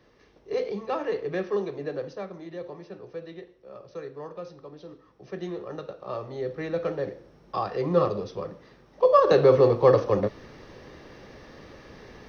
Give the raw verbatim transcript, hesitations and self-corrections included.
ඒ ಹಿಂಗಾರೆ ಬೇಫುಳುಂಗೆ ಮಿದೆನ Vishakha media commission ಉಫೆದಿಗೆ ಸಾರಿ broadcasting commission ಉಫೆದಿಂಗ್ ಅಂಡತ me April ಕಂಡಗೆ ಆ ಎಂಗಾರು ದೋಸ್ವಾನಿ ಕೊಮಾದ ಬೇಫುಳುಂಗೆ code of conduct